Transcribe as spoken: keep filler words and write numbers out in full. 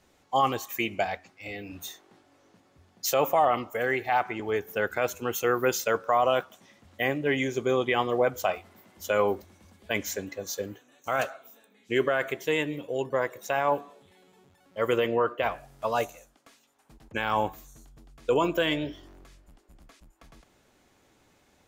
honest feedback. And so far, I'm very happy with their customer service, their product, and their usability on their website. So thanks, Syncasend. All right, new brackets in, old brackets out. Everything worked out. I like it. Now, the one thing